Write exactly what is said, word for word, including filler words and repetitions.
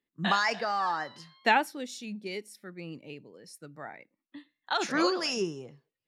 My God. That's what she gets for being ableist, the bride. Oh, truly. Totally.